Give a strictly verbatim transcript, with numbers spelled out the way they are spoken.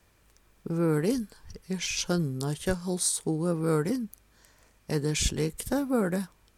Vølin, jeg skjønner ikke hvordan hun er vølin. Er det slik det er vøle?